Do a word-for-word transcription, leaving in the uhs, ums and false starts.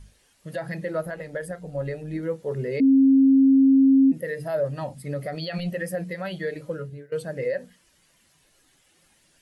Mucha gente lo hace a la inversa, como lee un libro por leer. Interesado, no, sino que a mí ya me interesa el tema y yo elijo los libros a leer.